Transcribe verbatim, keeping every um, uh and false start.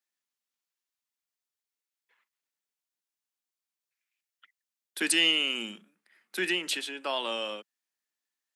最近最近其实到了